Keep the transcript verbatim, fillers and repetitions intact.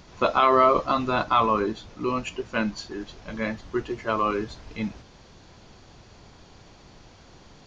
The Arrow and their allies launched offensives against British allies in